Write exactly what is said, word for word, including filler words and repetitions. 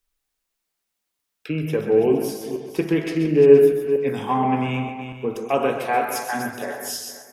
Peterbalds typically live in harmony with other cats and pets.